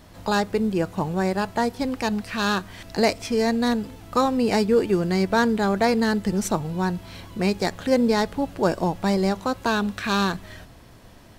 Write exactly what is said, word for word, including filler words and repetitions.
กลายเป็นเหยื่อของไวรัสได้เช่นกันค่ะและเชื้อนั่นก็มีอายุอยู่ในบ้านเราได้นานถึงสองวันแม้จะเคลื่อนย้ายผู้ป่วยออกไปแล้วก็ตามค่ะ